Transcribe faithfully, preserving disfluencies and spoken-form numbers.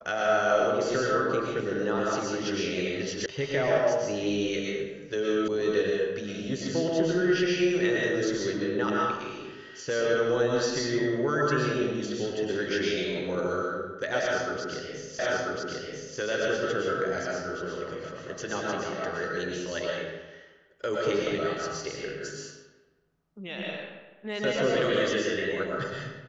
uh, when you started working for the Nazi regime, did you pick out the those who would be useful to the regime and those who would not be? So the ones who were deemed useful to the regime were the Asperger's kids. Asperger's kids. So that's where the term Asperger's really comes from. It's a Nazi doctor. It means like okay by Nazi standards. Yeah. So that's why we don't use it anymore.